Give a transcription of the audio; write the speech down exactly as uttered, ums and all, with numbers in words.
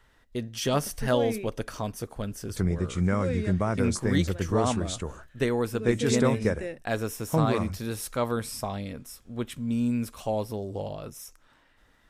It just tells what the consequences to me were. That you know you can buy those in things Greek at the drama, grocery store. There was a they just don't get it. As a society Homegrown. To discover science, which means causal laws.